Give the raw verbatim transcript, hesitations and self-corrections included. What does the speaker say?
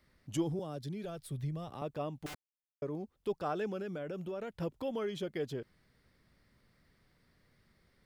જો હું આજની રાત સુધીમાં આ કામ પૂર્ણ ન કરું, તો કાલે મને મેડમ દ્વારા ઠપકો મળી શકે છે.